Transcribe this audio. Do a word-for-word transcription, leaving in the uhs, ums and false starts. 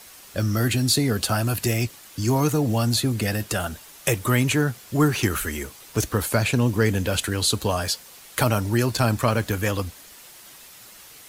Emergency or time of day, you're the ones who get it done. At Grainger, we're here for you with professional-grade industrial supplies. Count on real-time product availability.